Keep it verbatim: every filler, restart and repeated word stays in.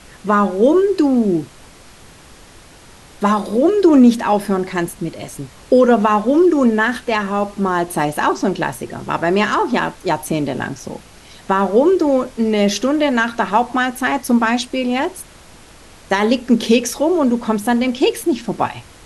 warum du, warum du nicht aufhören kannst mit Essen oder warum du nach der Hauptmahlzeit, ist auch so ein Klassiker, war bei mir auch jahr, jahrzehntelang so, warum du eine Stunde nach der Hauptmahlzeit zum Beispiel jetzt, da liegt ein Keks rum und du kommst an dem Keks nicht vorbei.